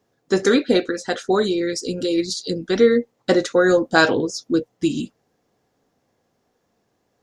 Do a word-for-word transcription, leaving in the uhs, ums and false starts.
The three papers had for years engaged in bitter editorial battles with the